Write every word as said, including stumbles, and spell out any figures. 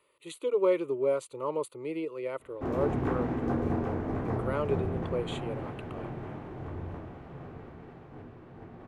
She stood away to the west, and almost immediately after, a large bird and grounded in the place she had occupied.